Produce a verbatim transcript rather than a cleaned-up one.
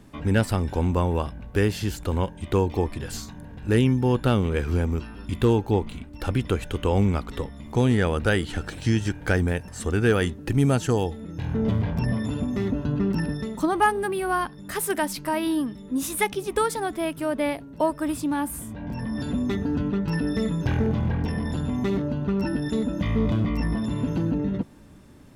皆さんこんばんは。ベーシストの伊藤幸喜です。レインボータウン エフエム 伊藤幸喜、旅と人と音楽と。今夜はだいひゃくきゅうじゅっかいめ。それでは行ってみましょう。この番組は春日歯科医院西崎自動車の提供でお送りします。